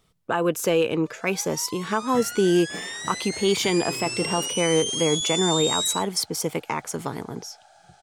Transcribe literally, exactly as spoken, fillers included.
I would say, in crisis. You know, how has the occupation affected healthcare there generally outside of specific acts of violence?